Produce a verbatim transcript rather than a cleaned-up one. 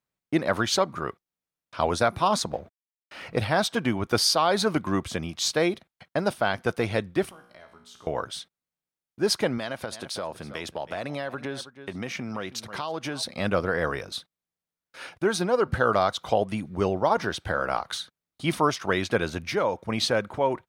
in every subgroup. How is that possible? It has to do with the size of the groups in each state and the fact that they had different average scores. This can manifest itself in baseball batting averages, admission rates to colleges, and other areas. There's another paradox called the Will Rogers paradox. He first raised it as a joke when he said, quote,